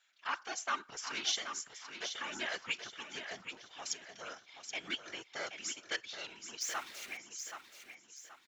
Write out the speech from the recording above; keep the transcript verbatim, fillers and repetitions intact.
After some persuasions, the pioneer agreed to be taken to the hospital, and Nick later visited him with some friends.